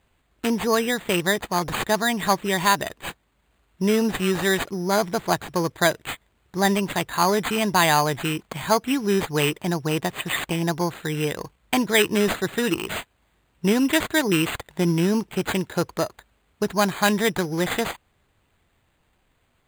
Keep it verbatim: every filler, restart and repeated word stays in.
Enjoy your favorites while discovering healthier habits. Noom's users love the flexible approach, blending psychology and biology to help you lose weight in a way that's sustainable for you. And great news for foodies. Noom just released the Noom Kitchen Cookbook with one hundred delicious